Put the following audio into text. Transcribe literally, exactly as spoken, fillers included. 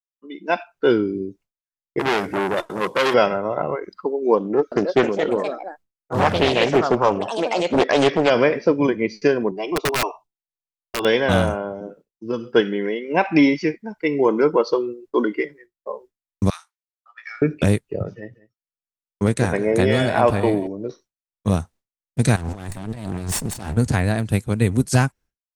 bị ngắt từ cái đường từ đoạn Hồ Tây vào là nó đã không có nguồn nước thường xuyên nữa rồi. Nó ngắt trên nhánh từ sông Hồng. Anh nhớ không nhầm ấy, sông Du Lịch ngày xưa là một nhánh của sông Hồng. Sau đấy là à. dân tỉnh mình mới ngắt đi chứ, ngắt cái nguồn nước vào sông Du Lịch ấy. Vâng. Đấy. Kiểu thế. Với cả cái nữa là em thấy. Vâng. Với cả ngoài cái vấn đề là xả nước thải ra, em thấy có vấn đề vứt rác